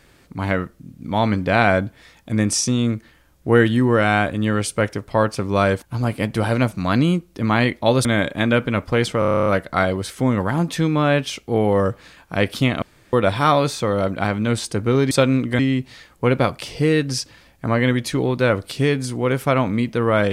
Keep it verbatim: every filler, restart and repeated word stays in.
my mom and dad, and then seeing where you were at in your respective parts of life. I'm like, do I have enough money? Am I all this going to end up in a place where like I was fooling around too much, or I can't afford a house, or I have no stability? Suddenly, what about kids? Am I going to be too old to have kids? What if I don't meet the right